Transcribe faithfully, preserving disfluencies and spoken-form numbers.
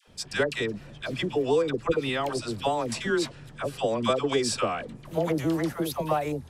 This decade, and people willing to put in the hours as volunteers have fallen by the wayside. When we do recruit somebody,